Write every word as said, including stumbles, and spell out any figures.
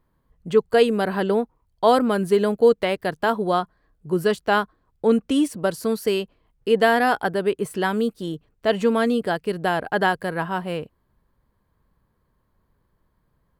جو کئی مرحلوں اور منزلوں کو طے کرتا ہوا گذشتہ انتیس برسوں سے ادارہ ادب اسلامی کی ترجمانی کا کردار ادا کر رہا ہے ۔